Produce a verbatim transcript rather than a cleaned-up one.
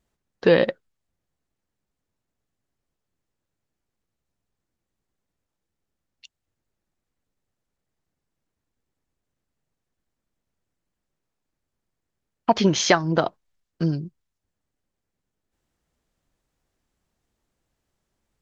对，它挺香的。嗯